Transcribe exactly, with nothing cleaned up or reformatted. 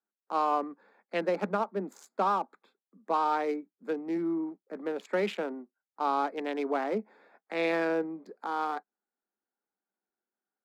um, and they had not been stopped by the new administration uh, in any way. And uh,